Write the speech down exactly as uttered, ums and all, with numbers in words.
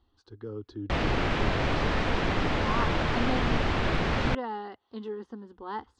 to go to Judah. And then Judah in Jerusalem is blessed.